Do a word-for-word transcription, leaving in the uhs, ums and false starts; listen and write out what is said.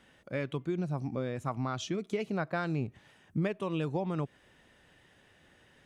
ε, το οποίο είναι θαυ, ε, θαυμάσιο και έχει να κάνει με τον λεγόμενο